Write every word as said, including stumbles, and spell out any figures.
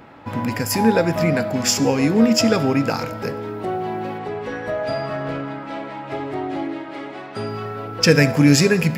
Pubblicazione La Vetrina con i suoi unici lavori d'arte. C'è da incuriosire anche più